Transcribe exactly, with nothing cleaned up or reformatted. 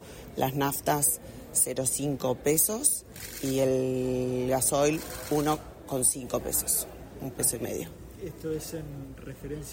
las naftas cero coma cinco pesos y el gasoil uno coma cinco pesos, un peso y medio. Esto es en referencia